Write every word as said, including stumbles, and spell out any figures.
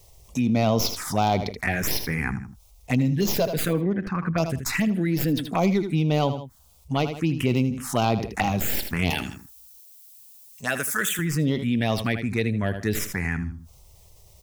emails flagged as spam. And in this episode, we're going to talk about the ten reasons why your email might be getting flagged as spam. Now, the first reason your emails might be getting marked as spam